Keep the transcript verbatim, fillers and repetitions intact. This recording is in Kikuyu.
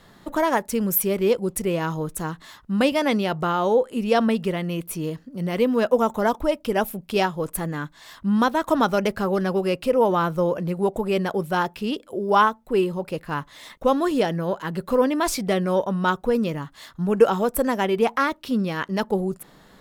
Ukoraga timu cierĩ gutire yahota maiganania bao iria maingiranitie na rimwe ugakora kwe kirabu kia hotana mathako mathondekagwo na gugekirwo watho niguo kugie na uthaki wa kwihokeka. Kwa muhiano angikorwo ni macindano ma kwenyera mundu ahotanaga riria akinya na kuhuta